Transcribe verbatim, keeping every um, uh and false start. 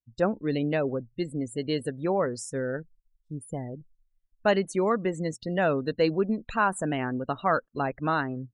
"Don't really know what business it is of yours, sir," he said, "but it's your business to know that they wouldn't pass a man with a heart like mine."